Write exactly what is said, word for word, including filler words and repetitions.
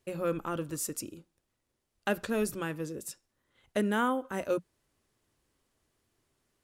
home out of the city. I've closed my visit, and now I open